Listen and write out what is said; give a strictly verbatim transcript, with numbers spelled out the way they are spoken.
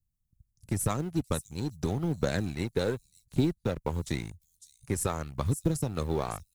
किसान की पत्नी दोनों बैल लेकर खेत पर पहुंची। किसान बहुत प्रसन्न हुआ